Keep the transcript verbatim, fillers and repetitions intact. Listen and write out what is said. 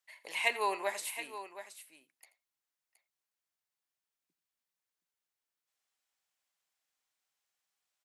الحلو والوحش فيه.